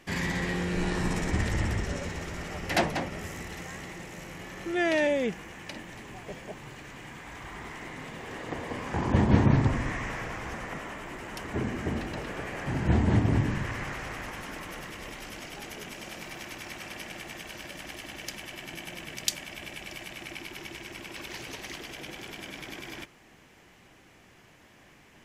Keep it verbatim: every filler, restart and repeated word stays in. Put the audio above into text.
Nee.